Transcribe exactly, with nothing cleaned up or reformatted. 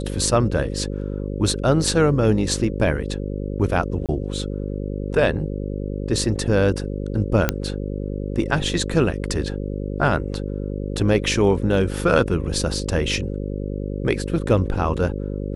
for some days, was unceremoniously buried without the walls, then disinterred and burnt, the ashes collected and, to make sure of no further resuscitation, mixed with gunpowder